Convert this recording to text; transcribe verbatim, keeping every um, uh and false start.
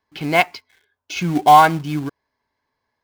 connect to on the